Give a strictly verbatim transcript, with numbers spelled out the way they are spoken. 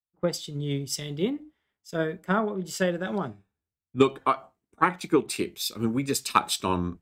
question you send in. So, Carl, what would you say to that one? Look, uh, practical tips. I mean, we just touched on